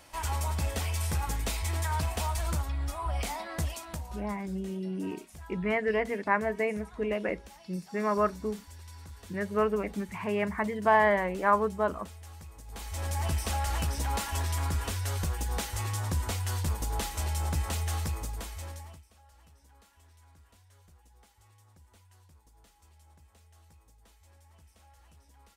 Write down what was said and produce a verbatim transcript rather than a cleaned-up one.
يعني الدنيا دلوقتي بقت عاملة ازاي، الناس كلها بقت مسلمة برضو، الناس برضو بقت مسيحية، محدش بقى يعبد بقى الأصل.